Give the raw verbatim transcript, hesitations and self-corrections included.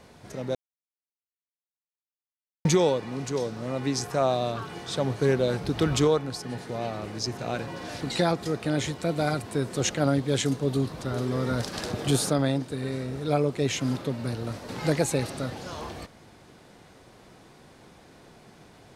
Un giorno, un giorno, una visita, diciamo, per tutto il giorno, stiamo qua a visitare. Più che altro perché è una città d'arte, Toscana mi piace un po' tutta, allora giustamente la location è molto bella. Da Caserta.